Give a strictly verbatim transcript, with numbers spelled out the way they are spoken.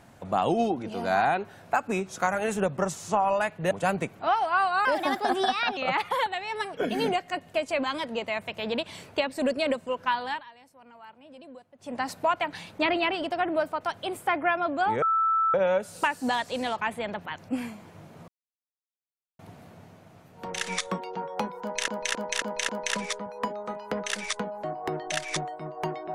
bau gitu yeah. kan. Tapi sekarang ini sudah bersolek dan cantik. Oh, oh, oh, udah pujian ya. Tapi emang ini udah kece banget gitu efeknya. Jadi tiap sudutnya udah full color alias warna-warni. Jadi buat pecinta spot yang nyari-nyari gitu kan buat foto Instagramable. Yes. Pas banget, ini lokasi yang tepat.